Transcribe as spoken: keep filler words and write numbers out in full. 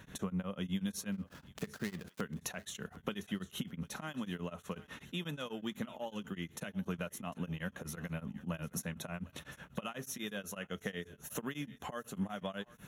to a, no, a unison to create a certain texture. But if you were keeping time with your left foot, even though we can all agree technically that's not linear because they're going to land at the same time, but I see it as like, okay, three parts of my body